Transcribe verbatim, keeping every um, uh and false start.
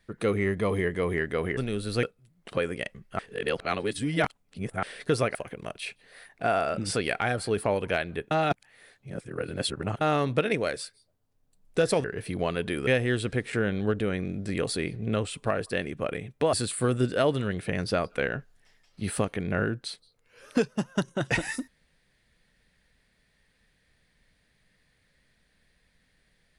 go here, go here, go here, go here. The news is like, play the game. Because like fucking much. Uh, mm. So yeah, I absolutely followed a guide and did uh, you know, if they read an S or not. Um, but anyways, that's all. If you want to do that, yeah, here's a picture, and we're doing the D L C. No surprise to anybody. But this is for the Elden Ring fans out there. You fucking nerds.